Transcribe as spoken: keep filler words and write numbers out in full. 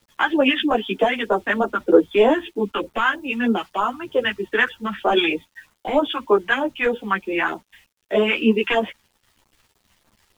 Ας μιλήσουμε αρχικά για τα θέματα τροχέας, που το παν είναι να πάμε και να επιστρέψουμε ασφαλείς, όσο κοντά και όσο μακριά. Ε, ειδικά